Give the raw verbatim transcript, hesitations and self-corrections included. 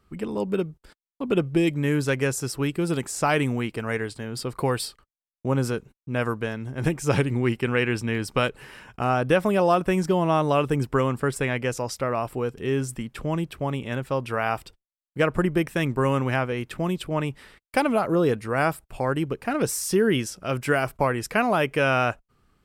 we get a little bit of a little bit of big news, I guess, this week. It was an exciting week in Raiders news. Of course, when has it never been an exciting week in Raiders news? But uh, definitely got a lot of things going on, a lot of things brewing. First thing I guess I'll start off with is the twenty twenty N F L Draft. We got a pretty big thing brewing. We have a twenty twenty, kind of not really a draft party, but kind of a series of draft parties, kind of like uh,